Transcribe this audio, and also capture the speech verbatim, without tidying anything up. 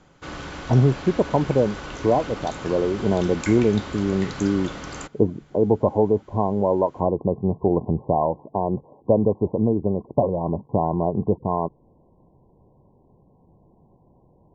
And he's super confident throughout the chapter, really. You know, in the dueling scene, he is able to hold his tongue while Lockhart is making a fool of himself. And then there's this amazing Expelliarmus charm, right, and disarm.